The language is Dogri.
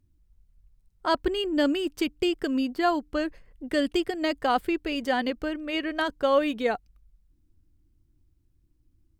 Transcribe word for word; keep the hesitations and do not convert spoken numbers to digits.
अपनी नमीं चिट्टी कमीजा उप्पर गलती कन्नै कॉफी पेई जाने पर में रन्हाका होई गेआ।